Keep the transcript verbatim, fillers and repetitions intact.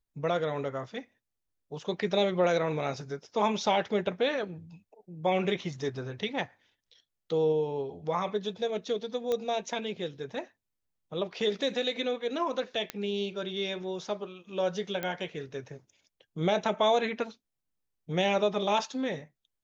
बड़ा ग्राउंड है काफी, उसको कितना भी बड़ा ग्राउंड बना सकते थे, तो हम साठ मीटर पे बाउंड्री खींच देते थे, ठीक है। तो वहां पे जितने बच्चे होते थे वो उतना अच्छा नहीं खेलते थे, मतलब खेलते थे लेकिन वो ना होता टेक्निक और ये वो सब लॉजिक लगा के खेलते थे। मैं था पावर हिटर, मैं आता था लास्ट में,